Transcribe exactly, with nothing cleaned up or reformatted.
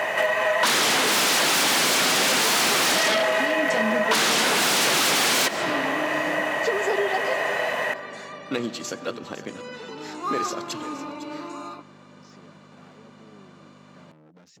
क्यों जरूरत है? नहीं जी सकता तुम्हारे बिना, मेरे साथ चलो।